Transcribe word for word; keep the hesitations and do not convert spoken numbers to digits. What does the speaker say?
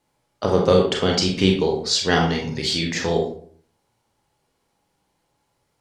of about twenty people surrounding the huge hole.